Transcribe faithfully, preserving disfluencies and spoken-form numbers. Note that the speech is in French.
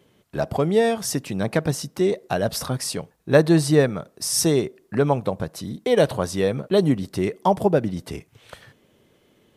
La première, c'est une incapacité à l'abstraction. La deuxième, c'est le manque d'empathie. Et la troisième, la nullité en probabilité.